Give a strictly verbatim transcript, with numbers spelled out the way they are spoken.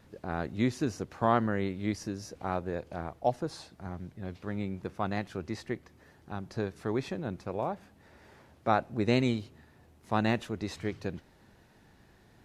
uh, uses. The primary uses are the uh, office, um, you know, bringing the financial district um, to fruition and to life. But with any financial district and